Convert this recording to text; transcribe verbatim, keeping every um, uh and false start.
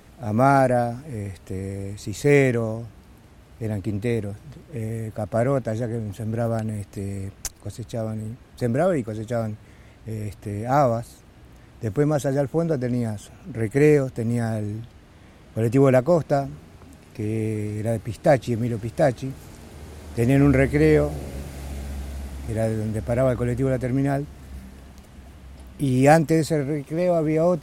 Amara, este, Cicero, eran quinteros, eh, Caparota, ya que sembraban, este, cosechaban, sembraban y cosechaban este, habas. Después más allá al fondo tenías recreos, tenía el colectivo de la costa, que era de Pistachi, Emilio Pistachi. Tenían un recreo, que era donde paraba el colectivo de la terminal. Y antes de ese recreo había otro